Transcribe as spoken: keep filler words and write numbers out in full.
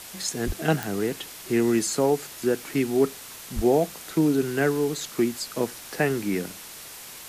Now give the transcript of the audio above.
and unhurried, he resolved that he would walk through the narrow streets of Tangier.